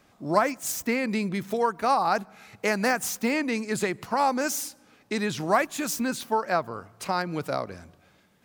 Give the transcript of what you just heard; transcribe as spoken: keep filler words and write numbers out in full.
right standing before God, and that standing is a promise. It is righteousness forever, time without end.